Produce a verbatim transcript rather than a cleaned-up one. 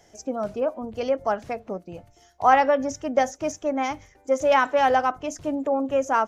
Skin होती है उनके लिए परफेक्ट होती है। और अगर जिसकी डस्की स्किन है, जैसे यहाँ पे अलग आपके स्किन टोन के हिसाब